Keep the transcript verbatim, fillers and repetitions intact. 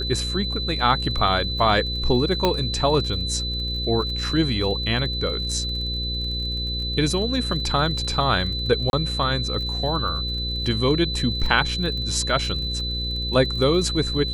is frequently occupied by political intelligence or trivial anecdotes. It is only from time to time that one finds a corner devoted to passionate discussions, like those with which